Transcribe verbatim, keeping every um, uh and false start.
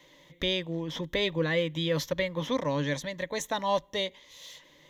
Pegu, su Pegula e di Ostapenko su Rogers, mentre questa notte